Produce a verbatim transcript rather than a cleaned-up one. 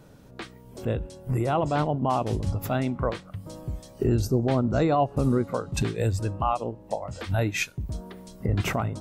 that the Alabama model of the FAME program is the one they often refer to as the model for the nation in training.